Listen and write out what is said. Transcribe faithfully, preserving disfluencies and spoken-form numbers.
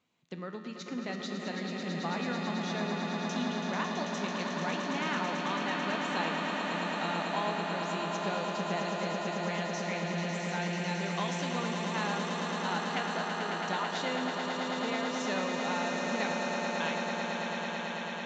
The Myrtle Beach Convention Center. You can buy your home show T V raffle ticket right now on that website. Uh, all the proceeds go to benefit the Grand Strand Humane Society. Now, they're also going to have uh, pets up for adoption there, so, uh, you know, I